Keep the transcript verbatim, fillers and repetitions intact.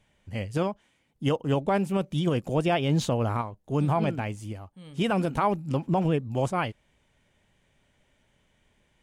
嘿，所以说有有关什么诋毁国家元首啦、哈军方的代志啊，其实人就头拢拢会无啥。